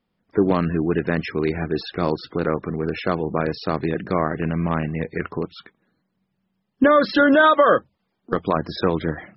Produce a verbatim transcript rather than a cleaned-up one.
the one who would eventually have his skull split open with a shovel by a Soviet guard in a mine near Irkutsk. "No, sir, never!" replied the soldier.